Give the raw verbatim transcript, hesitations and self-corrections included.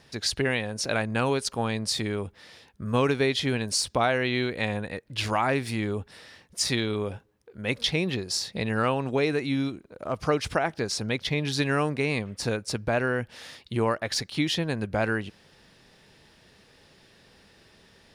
experience, and I know it's going to motivate you and inspire you and drive you to make changes in your own way that you approach practice and make changes in your own game to, to better your execution and to better